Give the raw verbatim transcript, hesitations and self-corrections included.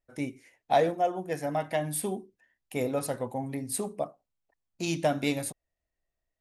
ti. Hay un álbum que se llama Kansu, que él lo sacó con Lil Supa. Y también es